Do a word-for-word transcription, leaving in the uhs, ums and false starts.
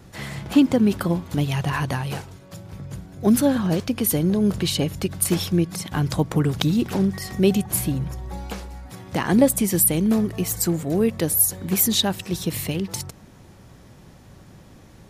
Hinter Mikro Mejada Hadaya. Unsere heutige Sendung beschäftigt sich mit Anthropologie und Medizin. Der Anlass dieser Sendung ist sowohl das wissenschaftliche Feld